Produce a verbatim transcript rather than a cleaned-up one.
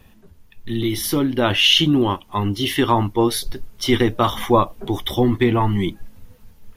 Les soldats chinois en différents postes tiraient parfois pour tromper l'ennui.